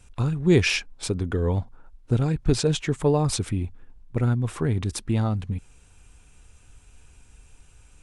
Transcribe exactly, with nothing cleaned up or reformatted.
"I wish," said the girl, "that I possessed your philosophy, but I'm afraid it's beyond me."